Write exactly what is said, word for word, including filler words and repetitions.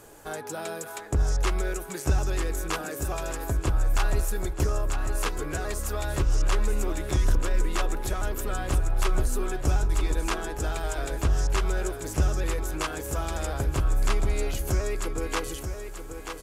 Nightlife, gib mir auf mein Leben jetzt ein High Five. Eins in mein Kopf, sieben, eins, zwei. Immer nur die gleiche Baby, aber time flies. Für mich so lebendig in dem Nightlife. Gib mir auf mein Leben jetzt ein High Five. Liebe ist fake, aber das ist fake.